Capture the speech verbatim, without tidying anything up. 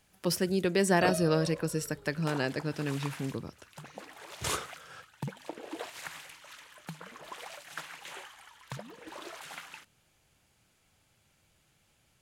v poslední době zarazilo? Řekl jsi tak takhle ne, takhle to nemůže fungovat.